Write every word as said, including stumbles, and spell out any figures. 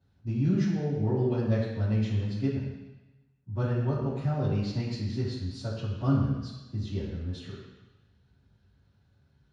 The usual whirlwind explanation is given, but in what locality snakes exist in such abundance is yet a mystery.